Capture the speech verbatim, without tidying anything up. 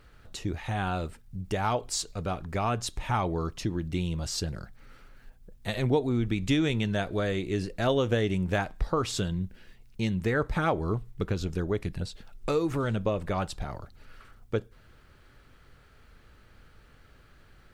to have doubts about God's power to redeem a sinner. And what we would be doing in that way is elevating that person in their power, because of their wickedness, over and above God's power. But